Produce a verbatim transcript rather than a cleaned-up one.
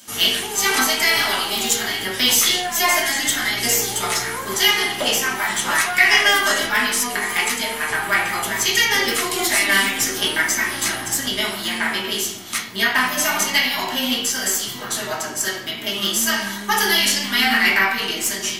诶，像我现在呢，我里面就穿了一个背心，下身呢就穿了一个西装长裤，这样呢你可以上班穿。刚刚呢我就把女士打开，直接把它当外套穿。现在呢有空出来呢，女士可以当上衣穿，只是里面我一样搭配背心。你要搭配像我现在因为我配黑色的西服，所以我整身里面配黑色，或者呢有时你们要拿来搭配连身裙。